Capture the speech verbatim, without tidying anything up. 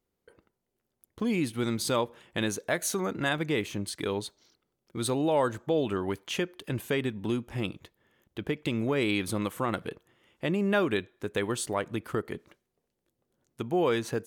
Pleased with himself and his excellent navigation skills, it was a large boulder with chipped and faded blue paint, depicting waves on the front of it, and he noted that they were slightly crooked. The boys had